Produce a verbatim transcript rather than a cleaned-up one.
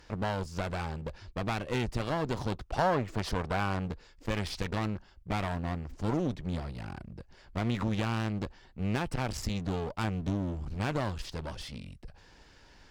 باز زدند و بر اعتقاد خود پای فشردند، فرشتگان بر آنان فرود می آیند و می گویند نترسید و اندوه نداشته باشید.